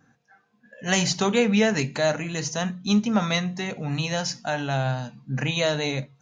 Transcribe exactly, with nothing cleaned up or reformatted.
La historia y vida de Carril están íntimamente unidas a la ría de